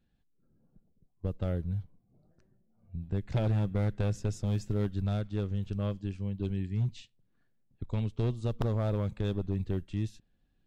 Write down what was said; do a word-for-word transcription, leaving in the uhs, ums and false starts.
Boa tarde, né? Declaro em aberta essa sessão extraordinária, dia vinte e nove de junho de dois mil e vinte. E como todos aprovaram a quebra do intertício,